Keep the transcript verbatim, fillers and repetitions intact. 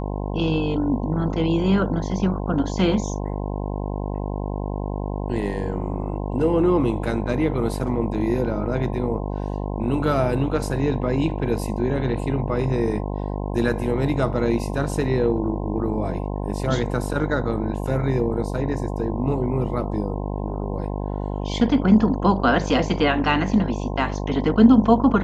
Eh, Montevideo, no sé si vos conocés. Eh, no, no, me encantaría conocer Montevideo, la verdad que tengo, nunca, nunca salí del país, pero si tuviera que elegir un país de, de Latinoamérica para visitar sería Uru- Uruguay. Encima que está cerca con el ferry de Buenos Aires, estoy muy, muy rápido en en Uruguay. Yo te cuento un poco, a ver si a veces te dan ganas y nos visitas, pero te cuento un poco